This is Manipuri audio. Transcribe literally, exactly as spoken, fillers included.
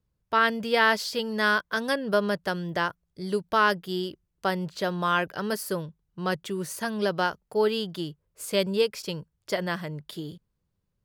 ꯄꯥꯟꯗ꯭ꯌꯥꯁꯤꯡꯅ ꯑꯉꯟꯕ ꯃꯇꯝꯗ ꯂꯨꯄꯥꯒꯤ ꯄꯟꯆꯃꯥꯔꯛ ꯑꯃꯁꯨꯡ ꯃꯆꯨ ꯁꯪꯂꯕ ꯀꯣꯔꯤꯒꯤ ꯁꯦꯟꯌꯦꯛꯁꯤꯡ ꯆꯠꯅꯍꯟꯈꯤ꯫